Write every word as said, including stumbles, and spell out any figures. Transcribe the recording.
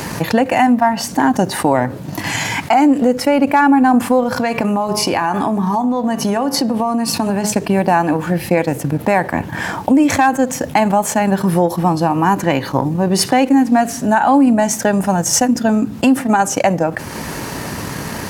eigenlijk en waar staat het voor? En de Tweede Kamer nam vorige week een motie aan om handel met Joodse bewoners van de westelijke Jordaan-oeverveerder te beperken. Om wie gaat het en wat zijn de gevolgen van zo'n maatregel? We bespreken het met Naomi Mestrum van het Centrum Informatie en Doc.